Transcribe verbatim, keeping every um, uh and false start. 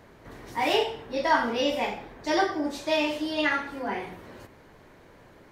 अरे ये तो अंग्रेज है, चलो पूछते हैं कि ये यहाँ क्यों आए।